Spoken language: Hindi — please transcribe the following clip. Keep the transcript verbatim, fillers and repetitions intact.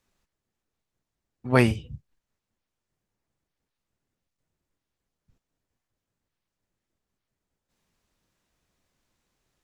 वही।